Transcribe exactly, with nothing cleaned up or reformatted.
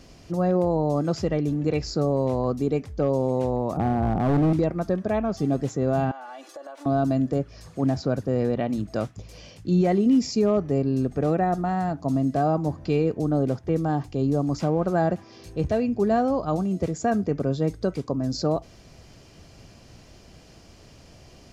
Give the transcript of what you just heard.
nuevo no será el ingreso directo a, a un invierno temprano, sino que se va a instalar nuevamente una suerte de veranito. Y al inicio del programa comentábamos que uno de los temas que íbamos a abordar está vinculado a un interesante proyecto que comenzó